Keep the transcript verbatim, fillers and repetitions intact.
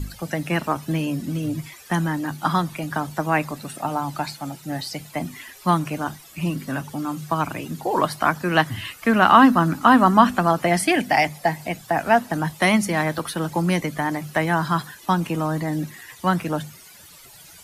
kuten kerrot, niin, niin tämän hankkeen kautta vaikutusala on kasvanut myös sitten vankilahenkilökunnan pariin. Kuulostaa kyllä, kyllä aivan, aivan mahtavalta ja siltä, että, että välttämättä ensiajatuksella, kun mietitään, että jaha, vankiloiden, vankiloista